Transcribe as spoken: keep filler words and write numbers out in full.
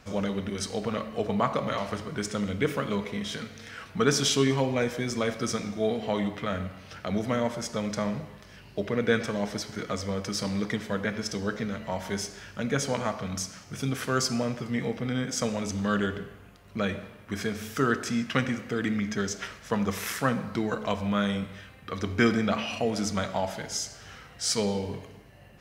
What I would do is open up, open back up my office, but this time in a different location. But this to show you how life is. Life doesn't go how you plan. I moved my office downtown, open a dental office with it as well too. So I'm looking for a dentist to work in that office. And guess what happens? Within the first month of me opening it, someone is murdered. Like within thirty, twenty to thirty meters from the front door of my, of the building that houses my office. So